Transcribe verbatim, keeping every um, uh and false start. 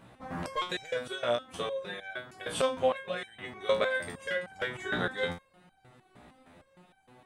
they have set up so that at some point later you can go back and check to make sure they're good.